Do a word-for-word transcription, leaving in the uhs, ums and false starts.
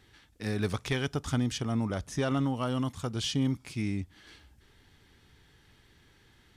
לבקר את התכנים שלנו, להציע לנו רעיונות חדשים, כי